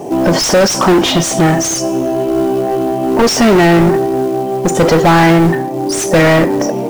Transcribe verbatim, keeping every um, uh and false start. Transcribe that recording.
of Source Consciousness, also known as the Divine Spirit.